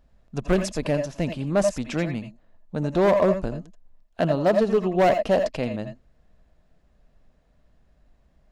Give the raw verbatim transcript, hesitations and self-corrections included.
The prince began to think he must be dreaming, when the door opened, and a lovely little white cat came in.